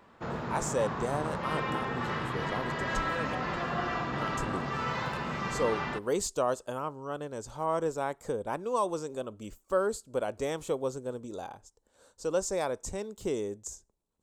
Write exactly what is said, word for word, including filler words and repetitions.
I said, damn it, I'm not losing this race. I was determined not to lose. So the race starts, and I'm running as hard as I could. I knew I wasn't going to be first, but I damn sure wasn't going to be last. So let's say out of ten kids,